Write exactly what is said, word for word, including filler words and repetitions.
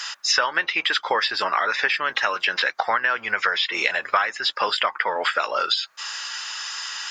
Selman teaches courses on artificial intelligence at Cornell University and advises postdoctoral fellows.